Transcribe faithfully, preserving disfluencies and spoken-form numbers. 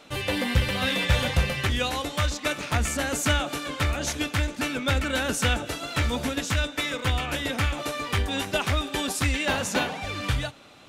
يا الله شقد حساسة عشقت بنت المدرسة مو كل شاب يراعيها بالدحب وسياسة.